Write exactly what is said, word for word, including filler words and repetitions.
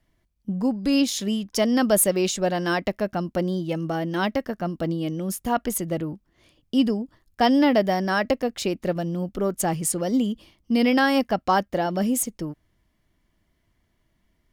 ಗುಬ್ಬಿ ಶ್ರೀ ಚನ್ನಬಸವೇಶ್ವರ ನಾಟಕ ಕಂಪನಿ ಎಂಬ ನಾಟಕ ಕಂಪನಿಯನ್ನು ಸ್ಥಾಪಿಸಿದರು, ಇದು ಕನ್ನಡದ ನಾಟಕ ಕ್ಷೇತ್ರವನ್ನು ಪ್ರೋತ್ಸಾಹಿಸುವಲ್ಲಿ ನಿರ್ಣಾಯಕ ಪಾತ್ರ ವಹಿಸಿತು.